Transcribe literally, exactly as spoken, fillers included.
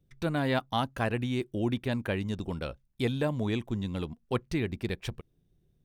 ദുഷ്ടനായ ആ കരടിയെ ഓടിക്കാൻ കഴിഞ്ഞതുകൊണ്ട് എല്ലാ മുയൽക്കുഞ്ഞുങ്ങളും ഒറ്റയടിക്ക് രക്ഷപ്പെട്ടു